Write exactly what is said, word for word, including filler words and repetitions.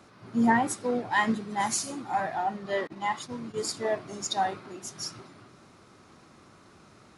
The high school and gymnasium are on the National Register of Historic Places.